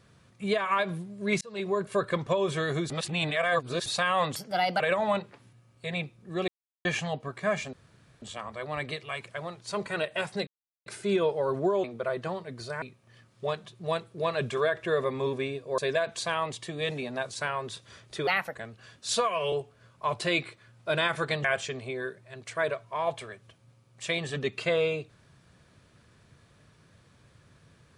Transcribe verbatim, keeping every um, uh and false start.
Yeah, I've recently worked for a composer who's listening at this sounds that I, but I don't want any really traditional percussion sounds. I want to get like, I want some kind of ethnic feel or world, but I don't exactly want, want, want a director of a movie or say that sounds too Indian, that sounds too African. So I'll take an African patch in here and try to alter it, change the decay,